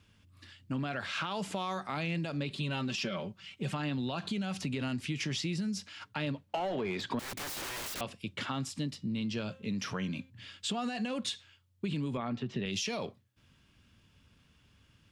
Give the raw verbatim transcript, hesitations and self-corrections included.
No matter how far I end up making it on the show, if I am lucky enough to get on future seasons, I am always going to consider myself a constant ninja in training. So on that note, we can move on to today's show.